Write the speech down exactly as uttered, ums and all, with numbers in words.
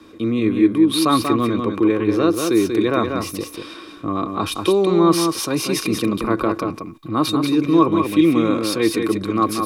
имею в виду сам феномен популяризации толерантности. А что у нас с российским кинопрокатом? У нас выглядит нормой фильмы с рейтингом двенадцать